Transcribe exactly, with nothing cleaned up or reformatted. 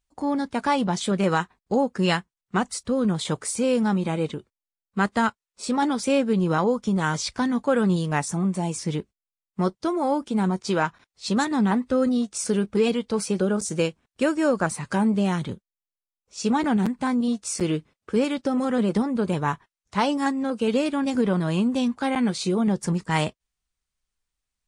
高の高い場所では、オークや松等の植生が見られる。また、島の西部には大きなアシカのコロニーが存在する。最も大きな町は、島の南東に位置するプエルトセドロスで、漁業が盛んである。島の南端に位置するプエルトモロレドンドでは、対岸のゲレーロネグロの塩田からの塩の積み替え。